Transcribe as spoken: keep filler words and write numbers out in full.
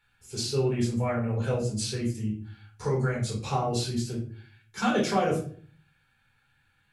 facilities, environmental health and safety programs and policies to kind of try to